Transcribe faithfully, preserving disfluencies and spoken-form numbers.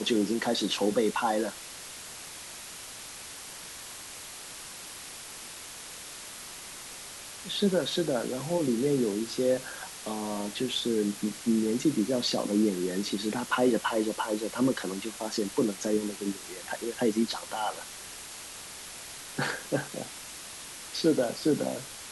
就已经开始筹备拍了。是的，是的，然后里面有一些呃，就是比年纪比较小的演员，其实他拍着拍着拍着，他们可能就发现不能再用那个演员，他因为他已经长大了。是的，是的。